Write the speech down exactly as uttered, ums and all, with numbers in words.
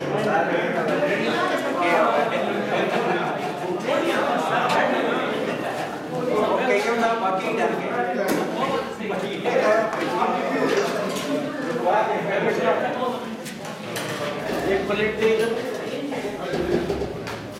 एक प्लेट दे